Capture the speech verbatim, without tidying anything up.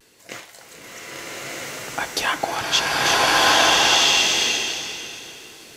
Aqui agora, gente.